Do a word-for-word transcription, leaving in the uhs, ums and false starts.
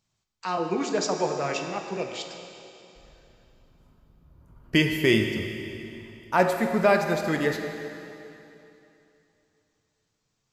à luz dessa abordagem naturalista. Perfeito. A dificuldade das teorias